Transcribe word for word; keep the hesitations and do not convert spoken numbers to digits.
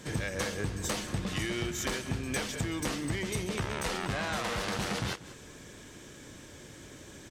You sitting next to me now.